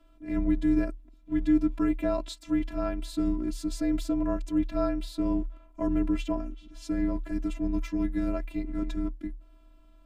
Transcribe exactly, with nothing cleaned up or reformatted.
and we do that. We do the breakouts three times, so it's the same seminar three times, so our members don't say, okay, this one looks really good, I can't go to it